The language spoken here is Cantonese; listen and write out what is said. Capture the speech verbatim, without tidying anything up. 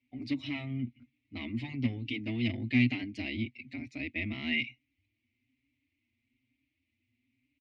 黃竹坑南豐道見到有雞蛋仔格仔餅賣